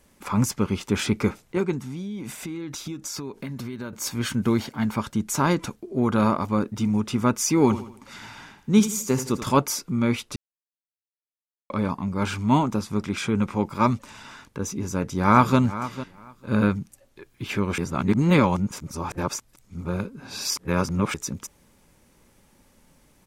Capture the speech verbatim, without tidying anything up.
Empfangsberichte schicke. Irgendwie fehlt hierzu entweder zwischendurch einfach die Zeit oder aber die Motivation. Nichtsdestotrotz möchte ich euer Engagement und das wirklich schöne Programm, das ihr seit Jahren, äh, ich höre es an dem Neon, so Herbst, der ist noch jetzt im